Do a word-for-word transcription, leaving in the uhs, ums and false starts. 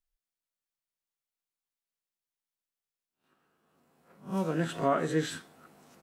Oh, the next part is this